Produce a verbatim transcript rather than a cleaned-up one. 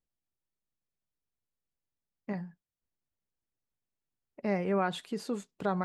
É, é, eu acho que isso para